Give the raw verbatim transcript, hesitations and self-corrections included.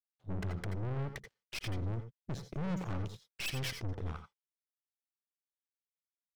Bruder Dominik Schiller ist ebenfalls Skisportler.